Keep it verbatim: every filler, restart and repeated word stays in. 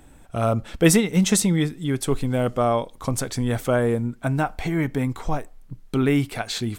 Um, but it's interesting you, you were talking there about contacting the F A and, and that period being quite bleak actually